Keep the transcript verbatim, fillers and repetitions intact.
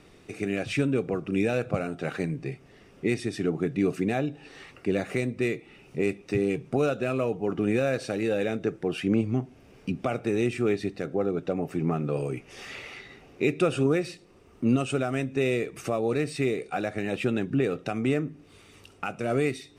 generación de oportunidades para nuestra gente. Ese es el objetivo final, que la gente este, pueda tener la oportunidad de salir adelante por sí mismo, y parte de ello es este acuerdo que estamos firmando hoy. Esto a su vez no solamente favorece a la generación de empleos, también a través